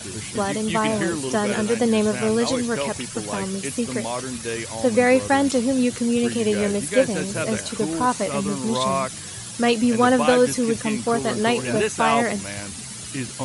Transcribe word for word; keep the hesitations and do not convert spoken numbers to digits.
blood and violence done under the name of religion were kept profoundly secret. The very friend to whom you communicated your misgivings as to the prophet and his mission might be one of those who would come forth at night with fire and